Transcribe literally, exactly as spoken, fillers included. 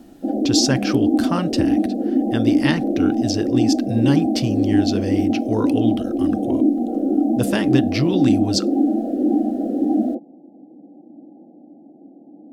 to sexual contact, and the actor is at least nineteen years of age or older, unquote. The fact that Julie was